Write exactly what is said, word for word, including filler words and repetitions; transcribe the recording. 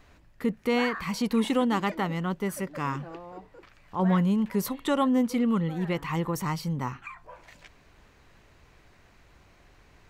그때 다시 도시로 나갔다면 어땠을까? 어머니는 그 속절없는 질문을 입에 달고 사신다.